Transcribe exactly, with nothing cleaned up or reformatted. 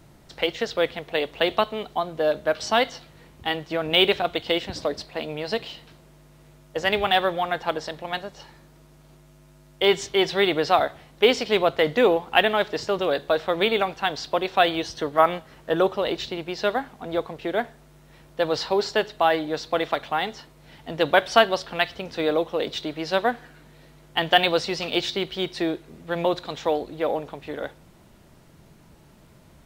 pages where you can play a play button on the website and your native application starts playing music. Has anyone ever wondered how this is implemented? It's, it's really bizarre. Basically what they do, I don't know if they still do it, but for a really long time Spotify used to run a local H T T P server on your computer that was hosted by your Spotify client, and the website was connecting to your local H T T P server, and then it was using H T T P to remote control your own computer.